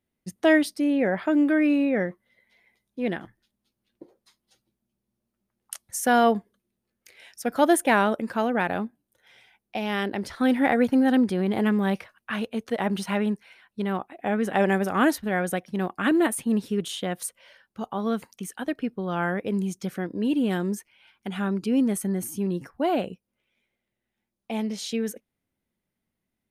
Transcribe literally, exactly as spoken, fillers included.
He's thirsty or hungry or, you know. So, so I call this gal in Colorado and I'm telling her everything that I'm doing. And I'm like, I, it, I'm just having, you know, I was, I, when I was honest with her, I was like, you know, I'm not seeing huge shifts, but all of these other people are in these different mediums and how I'm doing this in this unique way. And she was